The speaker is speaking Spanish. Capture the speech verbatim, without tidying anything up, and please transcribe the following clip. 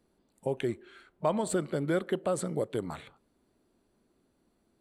Ok, vamos a entender qué pasa en Guatemala.